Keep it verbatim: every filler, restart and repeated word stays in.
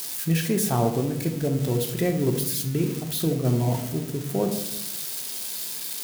Miškai saugomi kaip gamtos prieglobstis bei apsauga nuo ūkių potvynio.